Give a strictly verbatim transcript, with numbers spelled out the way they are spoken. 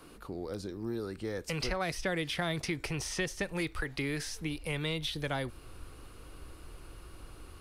cool as it really gets. Until but I started trying to consistently produce the image that I